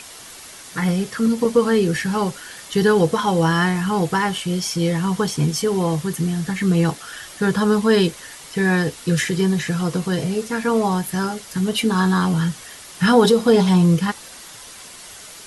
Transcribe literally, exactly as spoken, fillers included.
哎，他们会不会有时候觉得我不好玩，然后我不爱学习，然后会嫌弃我，会怎么样？但是没有，就是他们会，就是有时间的时候都会，哎，叫上我，走，咱们去哪哪玩，然后我就会很开